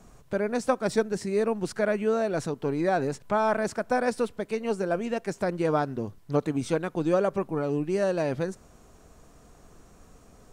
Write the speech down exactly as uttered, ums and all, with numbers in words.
pero en esta ocasión decidieron buscar ayuda de las autoridades para rescatar a estos pequeños de la vida que están llevando. Notivisión acudió a la Procuraduría de la Defensa